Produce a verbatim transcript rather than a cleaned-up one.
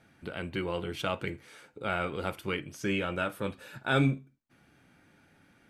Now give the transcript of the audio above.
and do all their shopping. Uh, we'll have to wait and see on that front. Um,